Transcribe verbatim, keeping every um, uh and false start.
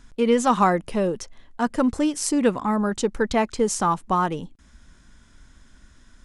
It is a hard coat, a complete suit of armor to protect his soft body.